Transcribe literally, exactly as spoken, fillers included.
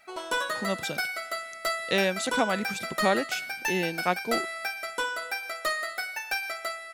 hundrede procent. Øhm, så kommer jeg lige pludselig på college. En ret god